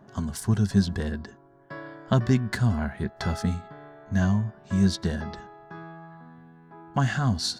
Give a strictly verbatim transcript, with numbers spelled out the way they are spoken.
on the foot of his bed. A big car hit Tuffy. Now he is dead. My house